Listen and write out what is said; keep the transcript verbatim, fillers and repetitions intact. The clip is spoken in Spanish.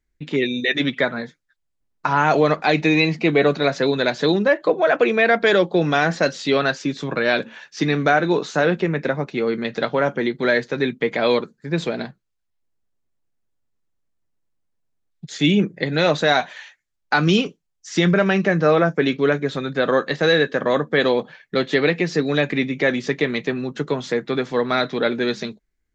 Que el de David Carnage. Ah, bueno, ahí te tienes que ver otra, la segunda. La segunda es como la primera, pero con más acción así surreal. Sin embargo, ¿sabes qué me trajo aquí hoy? Me trajo la película esta del Pecador. ¿Sí te suena? Sí, es nueva. O sea, a mí siempre me han encantado las películas que son de terror. Esta es de terror, pero lo chévere es que según la crítica dice que mete mucho concepto de forma natural de vez en cuando.